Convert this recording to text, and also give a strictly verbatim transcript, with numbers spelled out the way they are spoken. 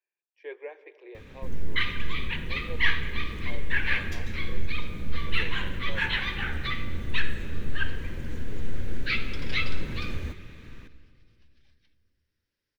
Geographically and culturally, many of the municipalities are outskirts of the